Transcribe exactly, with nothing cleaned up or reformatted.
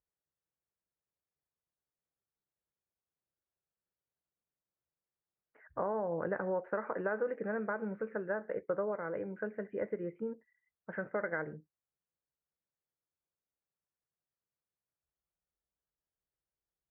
آه، لأ هو بصراحة اللي عايزة أقول لِك إن أنا من بعد المسلسل ده بقيت بادوّر على أي مسلسل فيه آسر ياسين عشان أتفرّج عليه.